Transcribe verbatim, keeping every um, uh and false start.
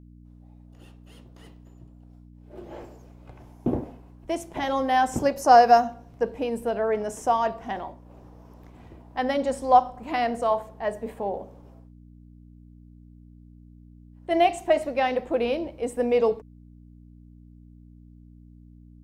This panel now slips over the pins that are in the side panel. And then just lock the cams off as before. The next piece we're going to put in is the middle